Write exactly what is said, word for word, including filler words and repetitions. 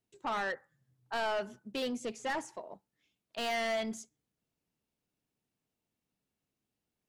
part of being successful. And